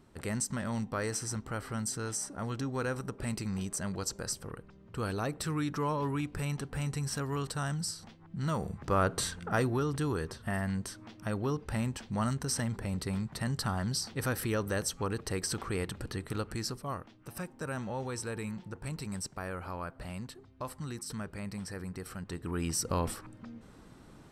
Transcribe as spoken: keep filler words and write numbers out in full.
Against my own biases and preferences, I will do whatever the painting needs and what's best for it. Do I like to redraw or repaint a painting several times? No, but I will do it, and I will paint one and the same painting ten times if I feel that's what it takes to create a particular piece of art. The fact that I'm always letting the painting inspire how I paint often leads to my paintings having different degrees of